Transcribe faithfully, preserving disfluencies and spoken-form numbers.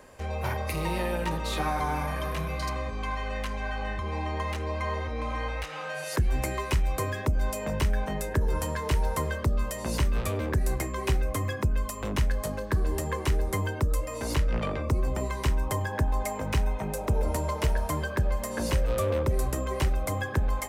my inner child.